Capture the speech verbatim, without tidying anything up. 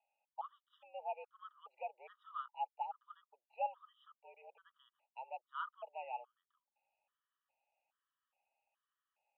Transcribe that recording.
অবিচ্ছিন্নভাবে রোজগার বেড়ে চলা আর তার ফলে উজ্জ্বল ভবিষ্যৎ তৈরি হতে দেখে আমরা চার পর্দায় আনন্দিত।